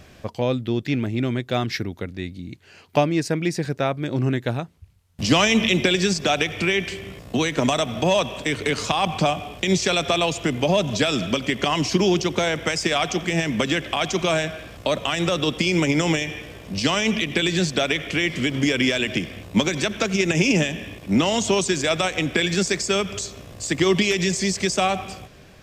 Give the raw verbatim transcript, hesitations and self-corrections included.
बकौल दो तीन महीनों में काम शुरू कर देगी। कौमी असम्बली से खिताब में उन्होंने कहा, जॉइंट इंटेलिजेंस डायरेक्टरेट वो एक हमारा बहुत एक, एक ख्वाब था। इंशाअल्लाह ताला उस पर बहुत जल्द, बल्कि काम शुरू हो चुका है, पैसे आ चुके हैं, बजट आ चुका है और आइंदा दो तीन महीनों में joint intelligence directorate will be a reality. मगर जब तक ये नहीं है, नौ सौ से ज्यादा इंटेलिजेंस एक्सपर्ट्स सिक्योरिटी एजेंसीज के साथ